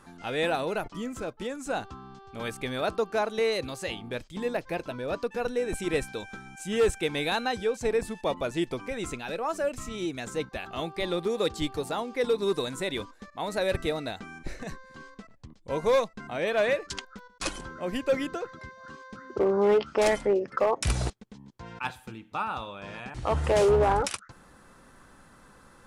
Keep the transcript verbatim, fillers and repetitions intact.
A ver, ahora piensa, piensa. No, es que me va a tocarle, no sé, invertirle la carta. Me va a tocarle decir esto: si es que me gana, yo seré su papacito. ¿Qué dicen? A ver, vamos a ver si me acepta. Aunque lo dudo, chicos, aunque lo dudo, en serio. Vamos a ver qué onda. Ojo, a ver, a ver. Ojito, ojito. Uy, qué rico. Has flipado, eh. Ok, va.